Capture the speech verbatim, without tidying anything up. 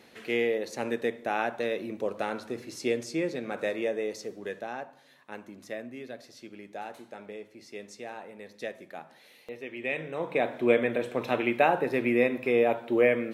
que s'han detectat importants deficiències en matèria de seguretat, antiincendis, accessibilitat i també eficiència energètica. És evident, no?, que actuem en responsabilitat, és evident que actuem